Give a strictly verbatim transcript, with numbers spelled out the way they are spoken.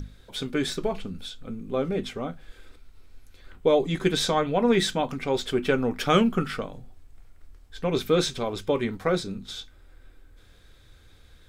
and boost the bottoms and low mids, right? Well, you could assign one of these smart controls to a general tone control. It's not as versatile as body and presence,